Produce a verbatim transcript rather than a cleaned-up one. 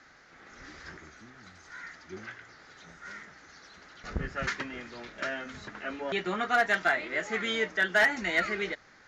ये दोनों तरह चलता है, वैसे भी चलता है नहीं ऐसे भी